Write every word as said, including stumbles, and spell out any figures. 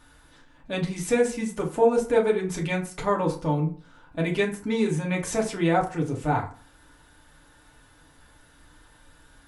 And he says he's the fullest evidence against Cardlestone, and against me as an accessory after the fact.